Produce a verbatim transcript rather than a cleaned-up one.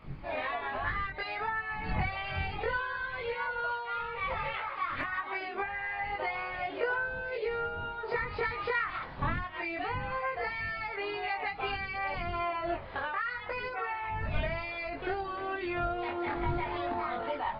Happy birthday to you. Happy birthday to you. Cha cha cha. Happy birthday, dear Ezequiel. Happy birthday to you.